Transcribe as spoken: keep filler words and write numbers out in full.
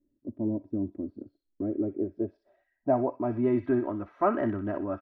a follow-up sales process, right? Like if this now what my V A is doing on the front end of networking